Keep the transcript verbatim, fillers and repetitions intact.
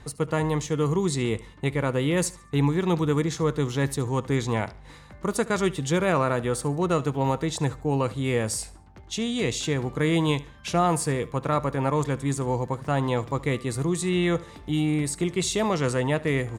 з питанням щодо Грузії, яке Рада ЄС, ймовірно, буде вирішувати вже цього тижня. Про це кажуть джерела Радіо Свобода в дипломатичних колах ЄС. Чи є ще в Україні шанси потрапити на розгляд візового питання в пакеті з Грузією, і скільки ще може зайняти